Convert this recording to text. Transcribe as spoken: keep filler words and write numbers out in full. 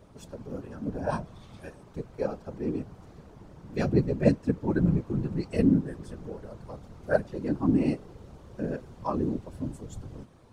första början där tycker jag att har blivit, vi har blivit bättre på det, men vi kunde bli ännu bättre på det, att, att verkligen ha med eh, allihopa från första början.